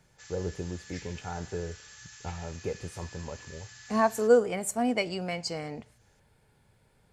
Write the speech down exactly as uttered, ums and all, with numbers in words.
relatively speaking, trying to uh, get to something much more. Absolutely. And it's funny that you mentioned